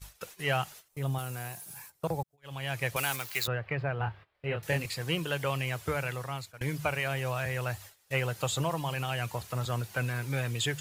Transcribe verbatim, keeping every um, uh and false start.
ja ilman toukokuun ilman jääkiekon M M-kisoja kesällä ei ole tenniksen Wimbledonin ja pyöräily Ranskan ympäriajoa ei ole, ei ole tuossa normaalina ajankohtana, se on nyt myöhemmin